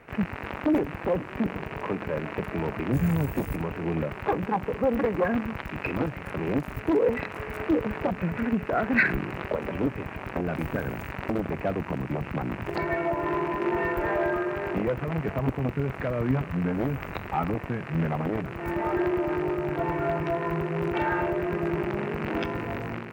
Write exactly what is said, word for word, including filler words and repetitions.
Contra el séptimo primero o séptimo segundo. Contra segundo ya. ¿Y qué más, hija mía? Pues, está por la bisagra. ¿Cuántas luces? En la bisagra. Hemos dejado como Dios manda. Y ya saben que estamos con ustedes cada día de diez a doce de la mañana.